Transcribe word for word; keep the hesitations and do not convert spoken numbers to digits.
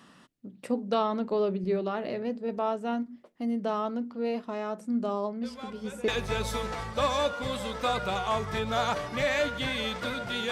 Çok dağınık olabiliyorlar. Evet ve bazen hani dağınık ve hayatın dağılmış gibi hissediyorum. Cesur dokuz kata altına ne giydi diye